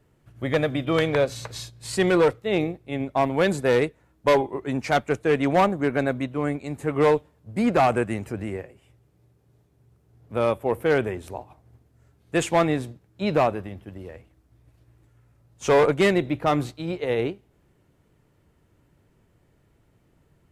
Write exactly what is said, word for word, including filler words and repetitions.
We're going to be doing a s similar thing in, on Wednesday, but in chapter thirty-one, we're going to be doing integral b dotted into the a, the, for Faraday's law. This one is e dotted into the a. So again, it becomes E A